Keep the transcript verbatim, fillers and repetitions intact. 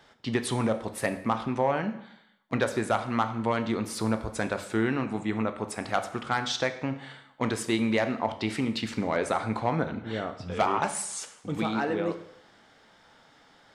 die wir zu hundert Prozent machen wollen und dass wir Sachen machen wollen, die uns zu hundert Prozent erfüllen und wo wir hundert Prozent Herzblut reinstecken. Und deswegen werden auch definitiv neue Sachen kommen. Ja, was? Und vor allem nicht